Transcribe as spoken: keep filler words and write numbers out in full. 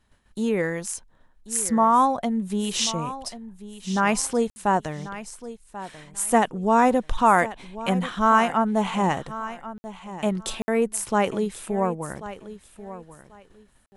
Ears, Ears small and V-shaped, nicely feathered, nicely feathered, set wide apart set wide and high apart on the head, high on the head and carried slightly, and carried forward. Slightly forward.